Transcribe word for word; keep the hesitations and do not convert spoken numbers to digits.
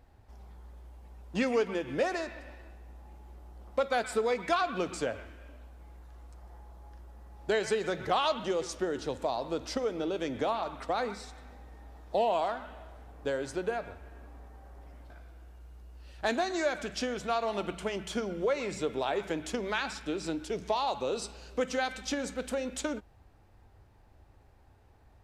You wouldn't admit it, but that's the way God looks at it. There's either God, your spiritual father, the true and the living God, Christ, or there's the devil. And then you have to choose not only between two ways of life and two masters and two fathers, but you have to choose between two